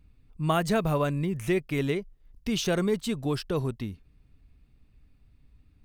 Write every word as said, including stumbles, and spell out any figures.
माझ्या भावांनी जे केले ती शरमेची गोष्ट होती.